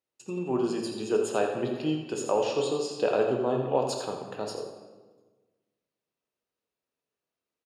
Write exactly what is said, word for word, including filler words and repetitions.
Wurde sie zu dieser Zeit Mitglied des Ausschusses der Allgemeinen Ortskrankenkasse.